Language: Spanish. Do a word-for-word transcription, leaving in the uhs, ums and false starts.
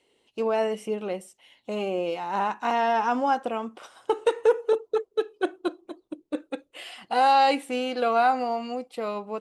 Y voy a decirles, eh, a a amo a Trump. Ay, sí, lo amo mucho, vo